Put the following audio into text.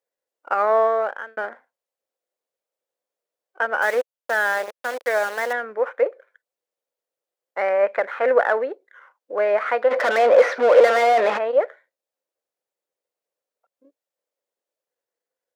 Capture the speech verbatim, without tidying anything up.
آه، أنا أنا قريت Alexandra Melanie Bouhbeh آآ كان حلو أوي، وحاجة كمان اسمه إلى ما لا نهاية.